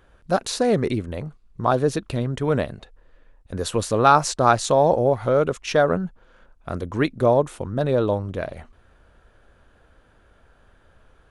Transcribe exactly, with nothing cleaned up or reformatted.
That same evening my visit came to an end, and this was the last I saw or heard of Charon and the Greek god for many a long day.